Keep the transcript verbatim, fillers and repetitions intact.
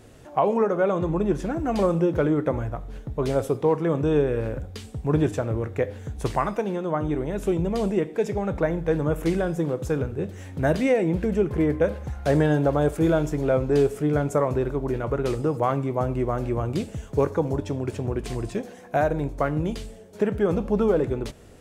அவங்களோட வேலை வந்து முடிஞ்சிருச்சுன்னா நம்மளை வந்து கழுவி விட்ட மாதிரி தான். ஓகேங்களா? ஸோ டோட்டலி வந்து முடிஞ்சிருச்சு அந்த ஒர்க்கே. ஸோ பணத்தை நீங்கள் வந்து வாங்கிடுவீங்க. ஸோ இந்த மாதிரி வந்து எக்கச்சக்கமான கிளைண்ட்டை இந்த மாதிரி ஃப்ரீலான்சிங் வெப்சைட்லேருந்து நிறைய இண்டிவிஜுவல் கிரியேட்டர் ஐ மீன் இந்த மாதிரி ஃப்ரீலான்சிங்கில் வந்து ஃப்ரீலான்ஸராக வந்து இருக்கக்கூடிய நபர்கள் வந்து வாங்கி வாங்கி வாங்கி வாங்கி ஒர்க்கை முடிச்சு முடிச்சு முடிச்சு முடிச்சு ஏர்னிங் பண்ணி திருப்பி வந்து புது வேலைக்கு வந்து